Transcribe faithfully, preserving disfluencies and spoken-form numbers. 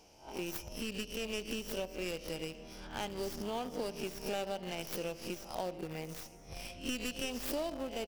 He became a teacher of rhetoric and was known for his clever nature of his arguments. He became so good at